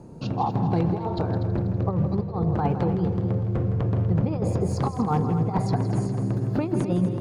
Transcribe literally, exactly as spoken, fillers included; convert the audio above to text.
stopped by water or blown by the wind. This is common in deserts, freezing